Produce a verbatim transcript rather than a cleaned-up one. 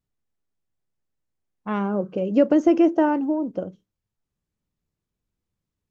Ah, ok. Yo pensé que estaban juntos.